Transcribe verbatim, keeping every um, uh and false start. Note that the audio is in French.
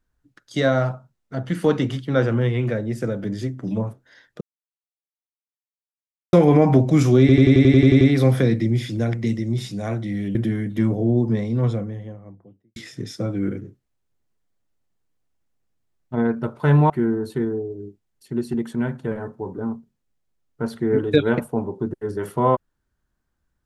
qui a la plus forte équipe qui n'a jamais rien gagné, c'est la Belgique pour moi. Ils ont vraiment beaucoup joué. Ils ont fait des demi-finales, des demi-finales du- de, d'Euro, mais ils n'ont jamais rien remporté. C'est ça de. Euh, d'après moi, que c'est c'est le sélectionneur qui a un problème parce que les joueurs font beaucoup d'efforts.